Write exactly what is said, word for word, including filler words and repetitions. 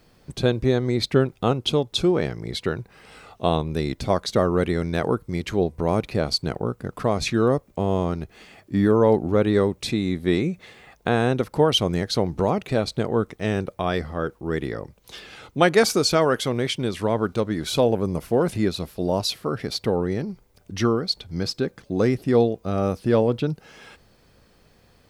ten p.m. Eastern until two a.m. Eastern on the Talkstar Radio Network, Mutual Broadcast Network, across Europe on Euro Radio T V, and of course on the X Zone Broadcast Network and iHeartRadio. My guest this hour, X Zone Nation, is Robert W. Sullivan the fourth. He is a philosopher, historian, jurist, mystic, lay theo- uh, theologian,